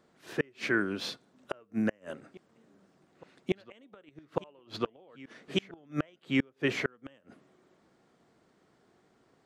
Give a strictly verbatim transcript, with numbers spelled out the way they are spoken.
fishers of men. You know, anybody who follows the Lord, He will make you a fisher of men.